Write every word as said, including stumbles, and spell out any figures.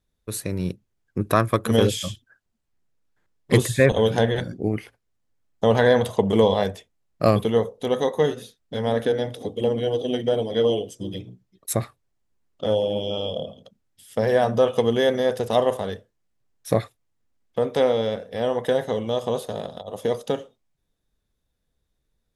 بص يعني، تعال نفكر في ده سوا. ماشي. انت بص، شايف؟ اول حاجه قول. اول حاجه هي متقبلاه عادي. اه. بتقول لك قلت لك اه كويس، يعني معنى كده ان هي متقبلاه من غير ما تقول لك بقى انا معجبه ولا مش معجبه. صح. آه. فهي عندها القابليه ان هي تتعرف عليه. صح. فانت يعني انا مكانك هقول لها خلاص اعرفيه اكتر.